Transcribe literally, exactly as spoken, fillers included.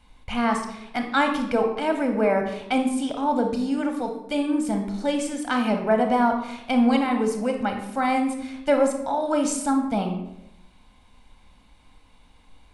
past, and I could go everywhere and see all the beautiful things and places I had read about, and when I was with my friends, there was always something